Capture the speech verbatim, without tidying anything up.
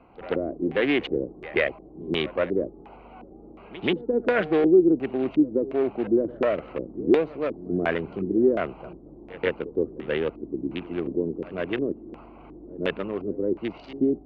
утра и до вечера, пять дней подряд. Мечта каждого выиграть и получить заколку для шарфа, весла с маленьким бриллиантом. Это то, что дается победителю в гонках на одиночку. Но это нужно пройти все